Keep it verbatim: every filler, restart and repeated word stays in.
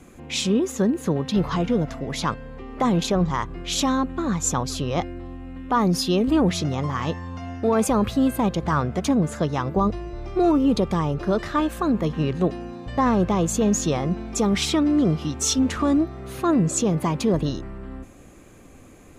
石笋组这块热土上，诞生了沙坝小学。办学六十年来，我像披载着党的政策阳光，沐浴着改革开放的雨露，代代先贤将生命与青春奉献在这里。